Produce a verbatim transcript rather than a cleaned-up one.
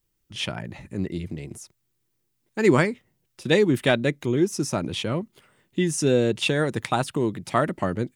shine in the evenings. Anyway, today we've got Nick Galusis on the show. He's a chair at the classical guitar department